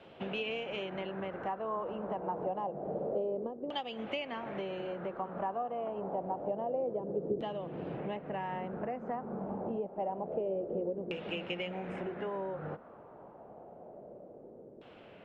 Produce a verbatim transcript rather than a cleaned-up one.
En el mercado internacional. Eh, más de una veintena de, de compradores internacionales ya han visitado nuestra empresa y esperamos que, que, bueno, que, que, que den un fruto